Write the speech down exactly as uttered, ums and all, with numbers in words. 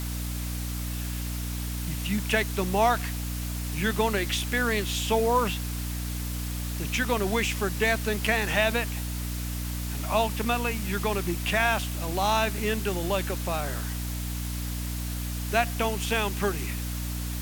If you take the mark, you're going to experience sores that you're going to wish for death and can't have it. And ultimately, you're going to be cast alive into the lake of fire. That don't sound pretty.